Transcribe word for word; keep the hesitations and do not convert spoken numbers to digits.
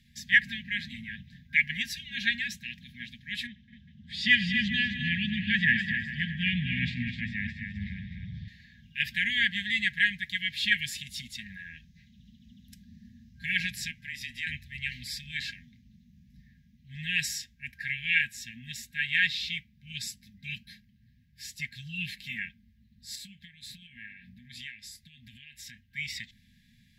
Спектр упражнения. Таблица умножения остатков, между прочим, все жизни в народном хозяйстве, и в домашнем хозяйстве. А второе объявление прям-таки вообще восхитительное. Кажется, президент меня услышал. У нас открывается настоящий постдок в Стекловке. Супер условия, друзья, сто двадцать тысяч.